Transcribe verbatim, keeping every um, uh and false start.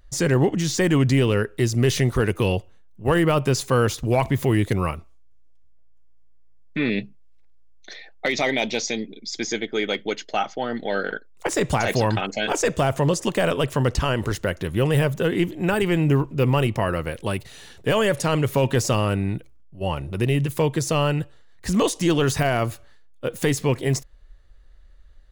Consider, what would you say to a dealer is mission critical? Worry about this first. Walk before you can run. Hmm. Are you talking about just in specifically like which platform or I say platform content? I say platform. Let's look at it like from a time perspective. You only have to, not even the, the money part of it. Like they only have time to focus on one, but they need to focus on, because most dealers have uh, Facebook, Insta.